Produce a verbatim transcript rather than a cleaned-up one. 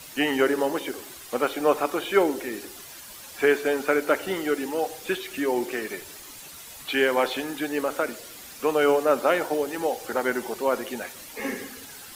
銀よりもむしろ私の諭しを受け入れ、精錬された金よりも知識を受け入れ、知恵は真珠に勝り、どのような財宝にも比べることはできない。